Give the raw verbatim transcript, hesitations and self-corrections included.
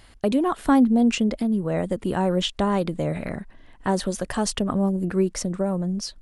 I do not find mentioned anywhere that the Irish dyed their hair, as was the custom among the Greeks and Romans.